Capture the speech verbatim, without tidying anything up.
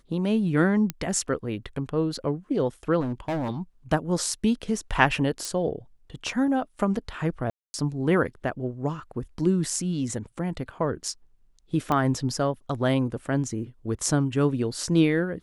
he may yearn desperately to compose a real thrilling poem that will speak his passionate soul, to churn up from the typewriter some lyric that will rock with blue seas and frantic hearts. He finds himself allaying the frenzy with some jovial sneer at